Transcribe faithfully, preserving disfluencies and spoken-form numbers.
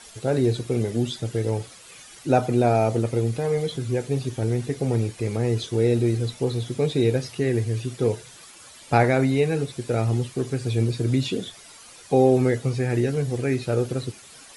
Total, y eso pues me gusta, pero la, la, la pregunta a mí me surgía principalmente como en el tema de sueldo y esas cosas. ¿Tú consideras que el ejército paga bien a los que trabajamos por prestación de servicios? ¿O me aconsejarías mejor revisar otras opciones?